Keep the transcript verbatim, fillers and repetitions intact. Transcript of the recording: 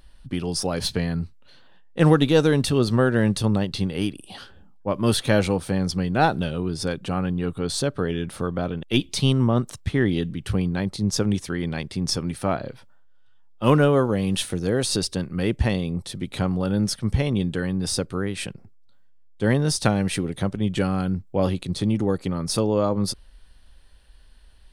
Beetle's lifespan, and were together until his murder until nineteen eighty. What most casual fans may not know is that John and Yoko separated for about an eighteen-month period between nineteen seventy-three and nineteen seventy-five. Ono arranged for their assistant, May Pang, to become Lennon's companion during this separation. During this time, she would accompany John while he continued working on solo albums.